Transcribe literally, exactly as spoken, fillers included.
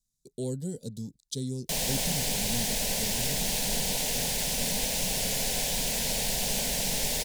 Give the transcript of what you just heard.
order ꯑꯗꯨ ꯆꯌꯣꯜ ꯑꯩꯠꯇꯤꯟꯒꯤ ꯃꯅꯨꯡꯗ